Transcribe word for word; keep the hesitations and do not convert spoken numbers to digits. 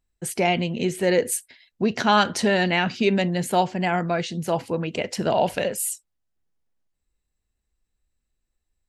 understanding is that it's we can't turn our humanness off and our emotions off when we get to the office.